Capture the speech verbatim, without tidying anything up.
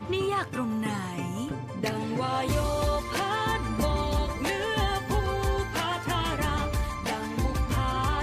นี่ยากตรงไหนดังวายโยพัดบอกเนื้อภูผาทาราดังบุพผา